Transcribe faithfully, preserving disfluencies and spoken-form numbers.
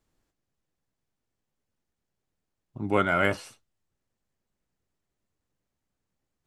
Bueno, a ver.